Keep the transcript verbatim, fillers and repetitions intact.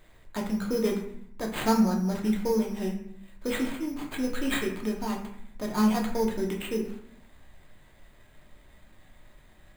I concluded that someone must be fooling her, for she seemed to appreciate the fact that I had told her the truth.